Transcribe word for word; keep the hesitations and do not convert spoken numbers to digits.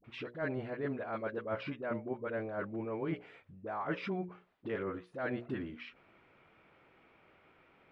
کوشەکانی هەرێم لە ئامادەباشیدان بۆ بەرەنگاربوونەوەی داعش و تێرۆریستانی تریش.